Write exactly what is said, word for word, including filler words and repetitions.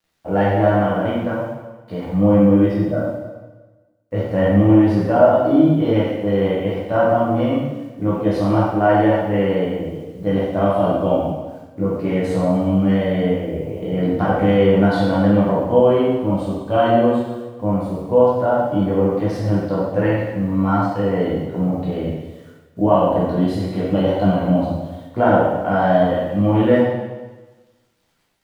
La isla de Margarita, que es muy, muy visitada. Esta es muy visitada y este, está también lo que son las playas de, del estado Falcón, lo que son eh, el Parque Nacional de Morrocoy, con sus cayos, con sus costas, y yo creo que ese es el top tres más eh, como que, wow, que tú dices que playas tan hermosas. Claro, eh, muy lejos